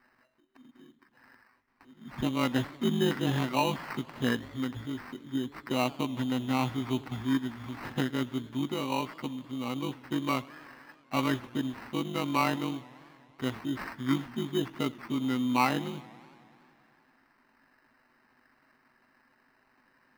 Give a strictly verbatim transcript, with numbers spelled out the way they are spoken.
Ich habe das Innere herausgezerrt. Ich meine, das ist jetzt gerade von der Nase so passiert, dass das ganze Blut herauskommt, ist ein anderes Thema. Aber ich bin schon der Meinung, dass es wichtig ist, dazu eine Meinung